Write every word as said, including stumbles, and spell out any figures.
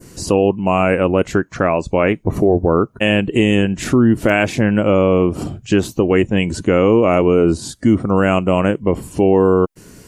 sold my electric trials bike before work. And in true fashion of just the way things go, I was goofing around on it before